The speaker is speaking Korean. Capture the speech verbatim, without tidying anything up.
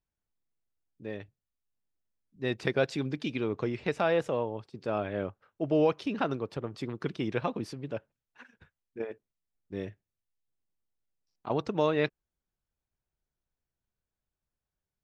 네. 네, 제가 지금 느끼기로 거의 회사에서 진짜 예, 오버워킹 하는 것처럼 지금 그렇게 일을 하고 있습니다. 네, 네. 아무튼 뭐, 예,